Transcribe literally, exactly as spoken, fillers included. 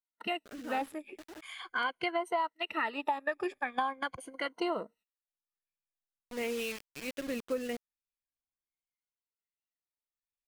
क्या वैसे आपके वैसे आपने खाली टाइम में कुछ पढ़ना वढ़ना पसंद करती हो? नहीं, ये तो बिल्कुल नहीं।